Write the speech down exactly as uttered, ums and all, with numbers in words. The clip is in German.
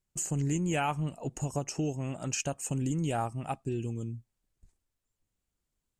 von linearen Operatoren anstatt von linearen Abbildungen.